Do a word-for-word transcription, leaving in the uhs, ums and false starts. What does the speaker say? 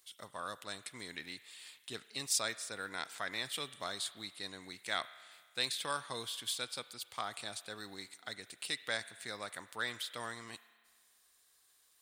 of our Upland community, give insights that are not financial advice week in and week out. Thanks to our host who sets up this podcast every week, I get to kick back and feel like I'm brainstorming